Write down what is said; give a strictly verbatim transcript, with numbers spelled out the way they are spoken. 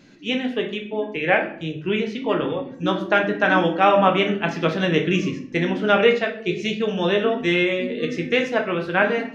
Tiene su equipo integral que incluye psicólogos, no obstante están abocados más bien a situaciones de crisis. Tenemos una brecha que exige un modelo de existencia de profesionales